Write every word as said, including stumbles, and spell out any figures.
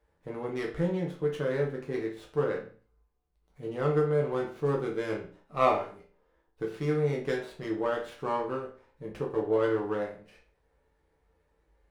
And when the opinions which I advocated spread, and younger men went further than I, the feeling against me waxed stronger and took a wider range.